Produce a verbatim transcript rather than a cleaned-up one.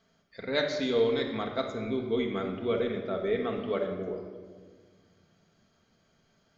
Erreakzio honek markatzen du goi mantuaren eta behe mantuaren muga.